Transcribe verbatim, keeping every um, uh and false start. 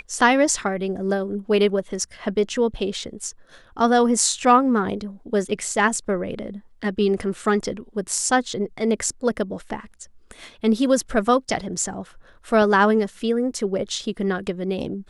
Cyrus Harding alone waited with his habitual patience, although his strong mind was exasperated at being confronted with such an inexplicable fact, and he was provoked at himself for allowing a feeling to which he could not give a name